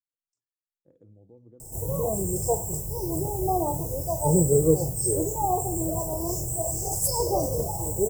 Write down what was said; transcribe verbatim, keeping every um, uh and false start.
الموضوع بجد